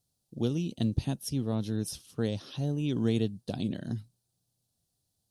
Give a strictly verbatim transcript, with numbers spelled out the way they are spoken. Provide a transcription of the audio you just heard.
Willie and Patsy Rogers for a highly rated diner.